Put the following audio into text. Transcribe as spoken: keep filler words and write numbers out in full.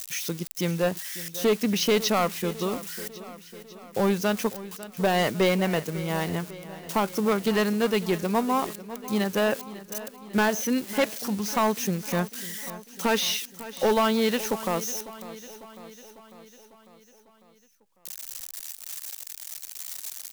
gittiğimde sürekli bir şeye çarpıyordu. O yüzden çok be beğenemedim yani. Farklı bölgelerinde de girdim ama yine de Mersin hep kumsal çünkü. Taş olan yeri çok az.